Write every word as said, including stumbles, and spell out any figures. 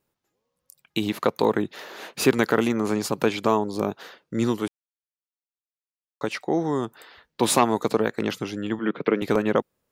и в которой Северная Каролина занесла тачдаун за минуту очковую, ту самую, которую я, конечно же, не люблю, которая никогда не работает.